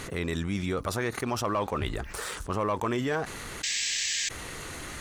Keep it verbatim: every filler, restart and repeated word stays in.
en el vídeo. Pasa que es que hemos hablado con ella. Hemos hablado con ella...